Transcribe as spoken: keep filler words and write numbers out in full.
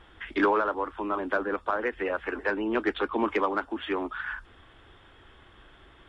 Y luego la labor fundamental de los padres es hacer ver al niño que esto es como el que va a una excursión